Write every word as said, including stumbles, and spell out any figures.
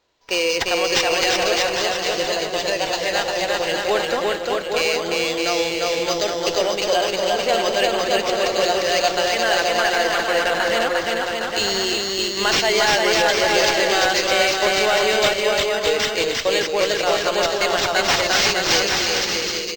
que estamos desarrollando desde la industria de Cartagena con el puerto, puerto que es un motor económico, el motor económico de la ciudad de Cartagena, de la quema de la puerto de Cartagena, y más allá de los temas portuarios, con el puerto trabajamos temas tan